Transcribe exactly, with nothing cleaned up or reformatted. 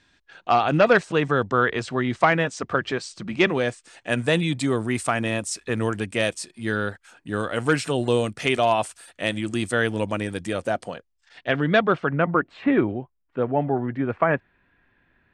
Uh, another flavor of B R R R R is where you finance the purchase to begin with, and then you do a refinance in order to get your your original loan paid off, and you leave very little money in the deal at that point. And remember, for number two, the one where we do the finance,